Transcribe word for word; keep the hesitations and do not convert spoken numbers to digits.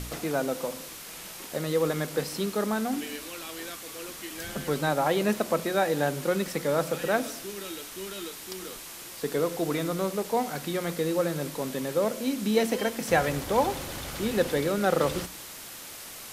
Partida, loco. Ahí me llevo el M P cinco, hermano. Pues nada, ahí en esta partida el Antronic se quedó hasta atrás. Se quedó cubriéndonos, loco. Aquí yo me quedé igual en el contenedor. Y vi a ese crack que se aventó. Y le pegué una rojita.